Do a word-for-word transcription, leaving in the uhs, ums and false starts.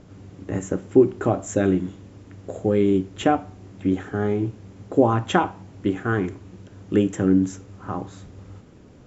There's a food court selling Kway Chap behind Kway Chap behind Leighton's house.